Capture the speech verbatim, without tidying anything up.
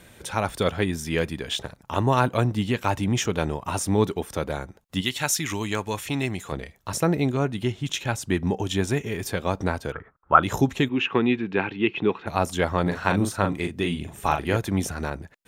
طرفدارهای زیادی داشتن، اما الان دیگه قدیمی شدن و از مد افتادن. دیگه کسی رویا بافی نمیکنه. اصلا انگار دیگه هیچ کس به معجزه اعتقاد نداره. ولی خوب که گوش کنید، در یک نقطه از جهان هنوز هم عده‌ای فریاد میزنن